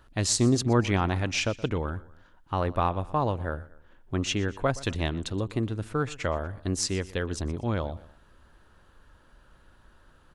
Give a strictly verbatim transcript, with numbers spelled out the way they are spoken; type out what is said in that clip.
As soon as Morgiana had shut the door, Ali Baba followed her, when she requested him to look into the first jar and see if there was any oil.